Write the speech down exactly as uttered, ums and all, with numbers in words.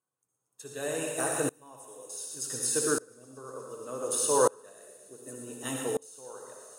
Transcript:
Today, Acanthophilus is considered a member of the Notosauridea within the Ankylosauria.